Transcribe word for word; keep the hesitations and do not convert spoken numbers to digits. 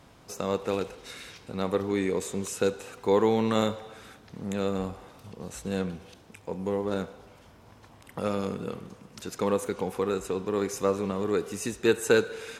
Zaměstnavatelé navrhují osm set korun, vlastně odborové, Českomoravská konfederace odborových svazů navrhuje tisíc pět set.